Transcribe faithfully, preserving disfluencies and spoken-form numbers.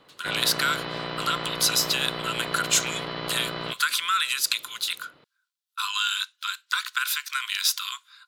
Pri Lieskach a na pol ceste máme krčmu, kde je no taký malý detský kútik. Ale to je tak perfektné miesto